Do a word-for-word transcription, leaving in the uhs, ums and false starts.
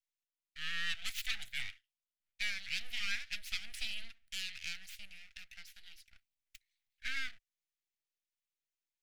Um, what time is that? Um, I'm Zara, I'm seventeen, and I'm a senior at Preston High School. Um,